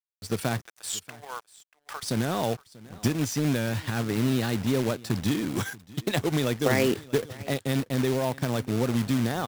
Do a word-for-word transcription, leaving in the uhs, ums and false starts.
was the fact that the store personnel didn't seem to have any idea what to do. You know, I mean, like, right. was, and, and and they were all kind of like, well, what do we do now?